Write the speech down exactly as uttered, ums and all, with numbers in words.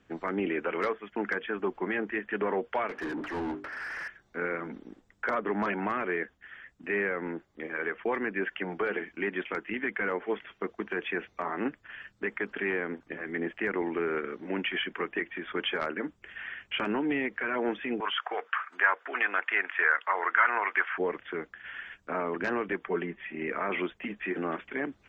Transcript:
în familie, dar vreau să spun că acest document este doar o parte dintr-un uh, cadru mai mare de uh, reforme, de schimbări legislative care au fost făcute acest an de către uh, Ministerul Muncii și Protecției Sociale, și anume care au un singur scop, de a pune în atenție a organelor de forță, a organelor de poliție, a justiției noastre,